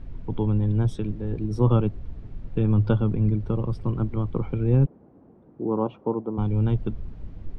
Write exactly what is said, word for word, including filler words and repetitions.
برضه من الناس اللي اللي ظهرت في منتخب إنجلترا أصلا قبل ما تروح الريال، وراشفورد مع اليونايتد